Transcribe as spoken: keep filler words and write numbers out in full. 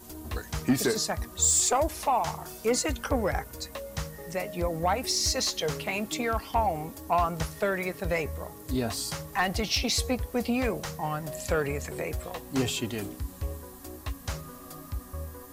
He Just said, a second. So far, is it correct that your wife's sister came to your home on the thirtieth of April? Yes. And did she speak with you on the thirtieth of April? Yes, she did.